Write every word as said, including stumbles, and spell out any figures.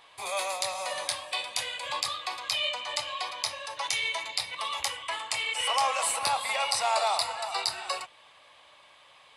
صلاة والسلام يا مسارة.